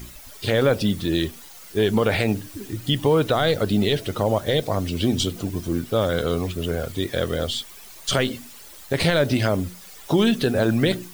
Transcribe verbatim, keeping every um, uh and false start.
kalder dit, øh, må der han give både dig og dine efterkommere Abraham som sin, så du kan følge, der er, nu skal jeg se her, det er vers tre, der kalder de ham Gud, den almægtige,